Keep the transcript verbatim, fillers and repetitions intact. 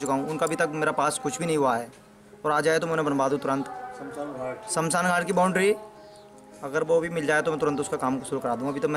चुका हूँ, उनका अभी तक मेरा पास कुछ भी नहीं हुआ है, और आ जाए तो मैं उन्हें बनवा दूँ तुरंत। शमशान घाट शमशान घाट की बाउंड्री अगर वो भी मिल जाए तो मैं तुरंत उसका काम शुरू करा दूँगा। अभी तो